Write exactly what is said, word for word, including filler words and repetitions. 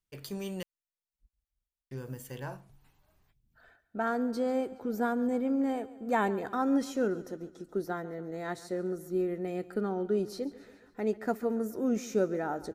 Kiminle diyor mesela? Bence kuzenlerimle yani anlaşıyorum tabii ki kuzenlerimle yaşlarımız yerine yakın olduğu için hani kafamız uyuşuyor birazcık.